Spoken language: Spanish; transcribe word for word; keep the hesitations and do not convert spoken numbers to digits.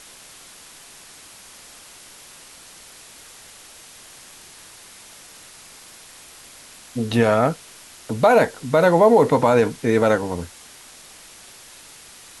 Ya. Barack, Barack Obama o el papá de, de Barack Obama.